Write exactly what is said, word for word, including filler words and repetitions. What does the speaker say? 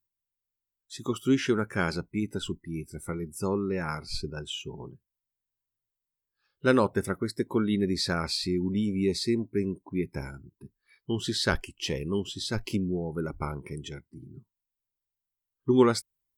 Si costruisce una casa pietra su pietra fra le zolle arse dal sole. La notte fra queste colline di sassi e ulivi è sempre inquietante. Non si sa chi c'è, non si sa chi muove la panca in giardino. Lungo la